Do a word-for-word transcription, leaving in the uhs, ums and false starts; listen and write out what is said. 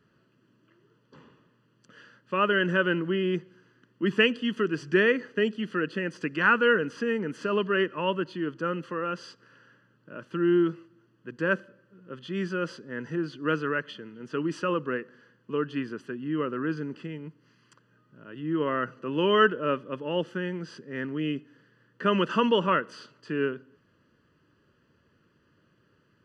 Father in heaven, we we thank you for this day. Thank you for a chance to gather and sing and celebrate all that you have done for us uh, through the death of Jesus and his resurrection. And so we celebrate, Lord Jesus, that you are the risen King. Uh, you are the Lord of, of all things, and we come with humble hearts to